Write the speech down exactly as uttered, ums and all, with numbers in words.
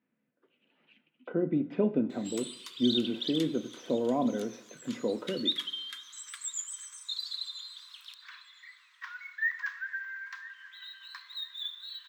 Kirby Tilt and Tumble uses a series of accelerometers to control Kirby.